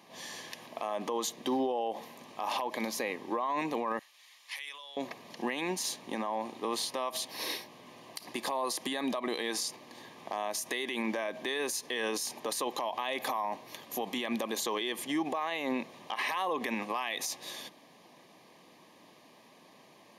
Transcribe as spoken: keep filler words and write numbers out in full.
uh, those dual, uh, how can I say, round or halo rings, you know, those stuffs, because B M W is uh, stating that this is the so-called icon for B M W. So if you buying a halogen lights,